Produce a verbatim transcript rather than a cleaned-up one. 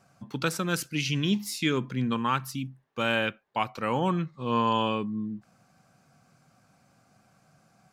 Puteți să ne sprijiniți prin donații pe Patreon.